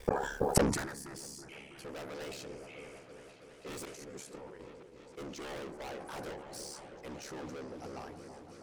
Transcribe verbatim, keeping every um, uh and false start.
From Genesis to Revelation is a true story, enjoyed by adults and children alike.